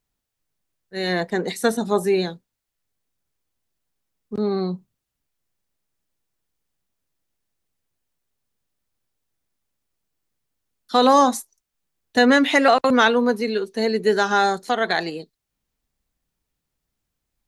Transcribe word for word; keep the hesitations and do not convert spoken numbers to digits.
آه، كان إحساسها فظيع. مم. خلاص. تمام، حلو أوي المعلومة دي اللي قلتها لي دي، ده هتفرج عليه.